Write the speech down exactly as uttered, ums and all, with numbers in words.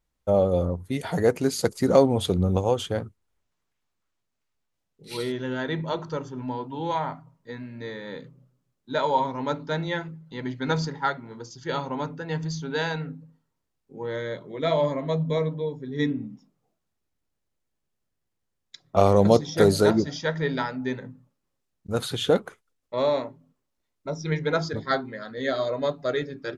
آه في حاجات لسه كتير قوي ما وصلنا لهاش يعني. والغريب أكتر في الموضوع إن لقوا أهرامات تانية هي مش بنفس الحجم، بس في أهرامات تانية في السودان و... ولقوا أهرامات برضه في الهند، نفس اهرامات الشكل زي، نفس الشكل اللي عندنا. نفس الشكل. اه، بس مش بنفس الحجم، يعني هي أهرامات طريقة التركيب